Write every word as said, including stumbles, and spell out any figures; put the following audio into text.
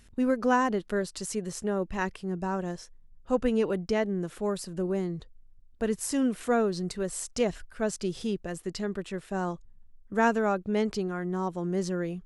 We were glad at first to see the snow packing about us, hoping it would deaden the force of the wind, but it soon froze into a stiff, crusty heap as the temperature fell, rather augmenting our novel misery.